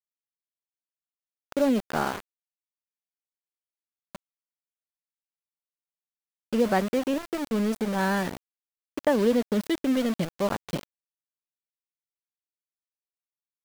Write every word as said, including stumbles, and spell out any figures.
그러니까 이게 만들기 힘든 돈이지만 일단 우리는 돈 쓸 준비는 된 것 같아.